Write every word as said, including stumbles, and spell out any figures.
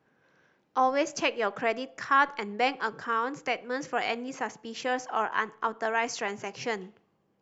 Always check your credit card and bank account statements for any suspicious or unauthorised transaction